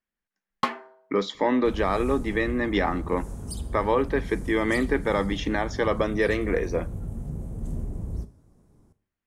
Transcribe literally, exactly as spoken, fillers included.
Lo sfondo giallo divenne bianco, stavolta effettivamente per avvicinarsi alla bandiera inglese.